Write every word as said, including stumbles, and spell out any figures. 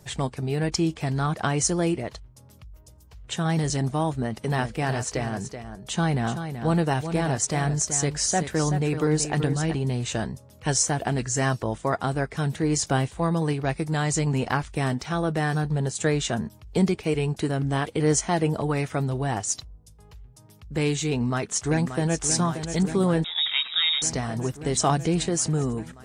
international community cannot isolate it. China's involvement in Afghanistan. China, one of Afghanistan's six central neighbors and a mighty nation, has set an example for other countries by formally recognizing the Afghan Taliban administration, indicating to them that it is heading away from the West. Beijing might strengthen its soft influence with this audacious move.